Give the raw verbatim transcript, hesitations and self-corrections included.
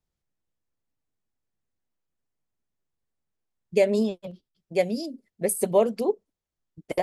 جميل. جميل بس برضو